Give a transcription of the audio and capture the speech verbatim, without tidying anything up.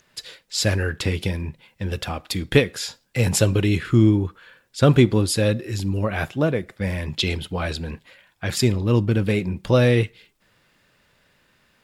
center taken in the top two picks, and somebody who some people have said is more athletic than James Wiseman. I've seen a little bit of Ayton play.